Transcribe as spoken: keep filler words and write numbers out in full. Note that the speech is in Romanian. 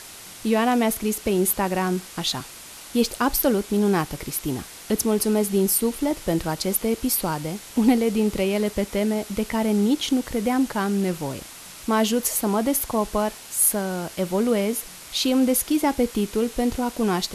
Ioana mi-a scris pe Instagram așa: ești absolut minunată, Cristina. Îți mulțumesc din suflet pentru aceste episoade, unele dintre ele pe teme de care nici nu credeam că am nevoie. Mă ajuți să mă descoper, să evoluez și îmi deschizi apetitul pentru a cunoaște